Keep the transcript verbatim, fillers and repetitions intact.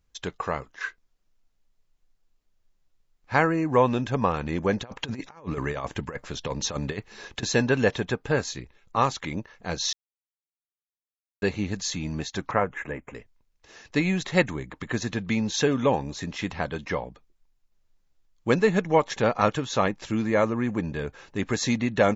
Mister Crouch. Harry, Ron and Hermione went up to the Owlery after breakfast on Sunday to send a letter to Percy, asking, as whether he had seen Mister Crouch lately. They used Hedwig because it had been so long since she'd had a job. When they had watched her out of sight through the Owlery window, they proceeded down